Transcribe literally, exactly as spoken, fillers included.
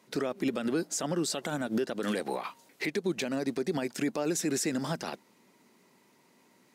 තුරා පිළිබඳව සමරු සටහනක්ද තබනු ලැබුවා. හිටපු ජනාධිපති මෛත්‍රීපාල සිරිසේන මහතාත්